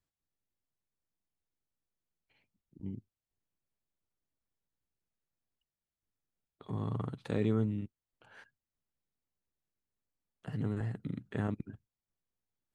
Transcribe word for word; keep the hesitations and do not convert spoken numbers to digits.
مم. آه تقريبا. احنا من... يا عم